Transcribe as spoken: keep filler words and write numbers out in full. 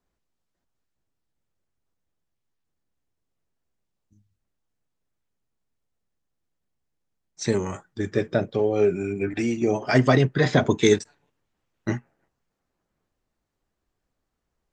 Sí, bueno, detectan todo el, el brillo. Hay varias empresas porque... ¿Mm?